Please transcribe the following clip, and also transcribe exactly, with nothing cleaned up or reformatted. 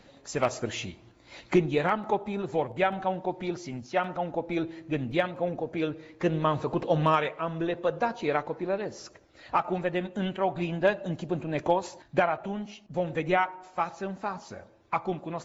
se va sfârși. Când eram copil, vorbeam ca un copil, simțeam ca un copil, gândeam ca un copil. Când m-am făcut o mare, am lepădat ce era copilăresc. Acum vedem într-o oglindă, în chip întunecos, dar atunci vom vedea față în față. Acum cunosc